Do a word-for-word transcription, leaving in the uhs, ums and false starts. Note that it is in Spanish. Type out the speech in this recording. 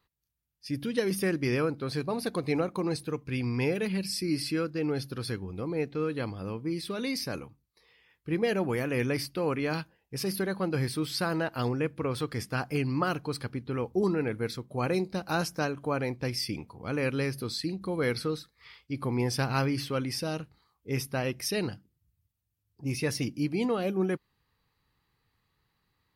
Si tú ya viste el video, entonces vamos a continuar con nuestro primer ejercicio de nuestro segundo método llamado Visualízalo. Primero voy a leer la historia, esa historia cuando Jesús sana a un leproso que está en Marcos capítulo uno en el verso cuarenta hasta el cuarenta y cinco. Voy a leerle estos cinco versos y comienza a visualizar esta escena. Dice así: y vino a él un leproso